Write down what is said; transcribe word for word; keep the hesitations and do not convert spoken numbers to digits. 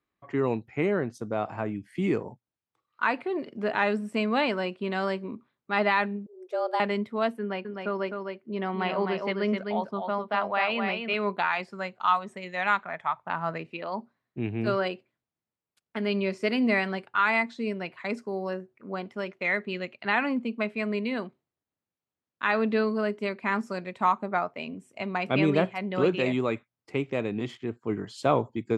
to your own parents about how you feel. I couldn't the I was the same way, like, you know, like, m my dad drilled that into us and, like like so, like so, like, you know, my older siblings also felt that way, and, like, they were guys, so, like, obviously, they're not gonna talk about how they feel. So, Mhm. like and then you're sitting there and, like, I actually in, like, high school was went to, like, therapy, like and I don't even think my family knew. I would go, like, to a counselor to talk about things, and my I mean, family that's had no good that idea. you, like, take that initiative for yourself because